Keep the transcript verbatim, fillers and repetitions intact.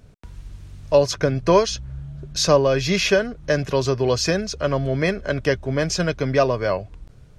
Els cantors s'elegixen entre els adolescents en el moment en què comencen a canviar la veu.